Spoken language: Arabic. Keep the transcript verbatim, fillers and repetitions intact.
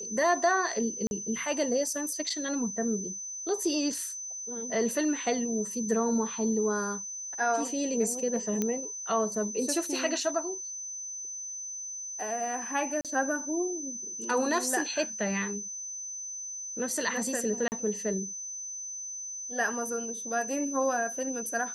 ده ده ال- ال- الحاجة اللي هي ساينس فيكشن اللي انا مهتم بيها. لطيف، مم. الفيلم حلو وفي دراما حلوة، في اه فيلينجز جميل كده، جدا. فاهماني؟ اه طب انت شفتي حاجة شفتي شبهه آه حاجة شبهه؟ او نفس لا، الحتة يعني، نفس نفس الاحاسيس اللي الحاجة. طلعت من الفيلم؟ لا ما اظنش. وبعدين هو فيلم بصراحة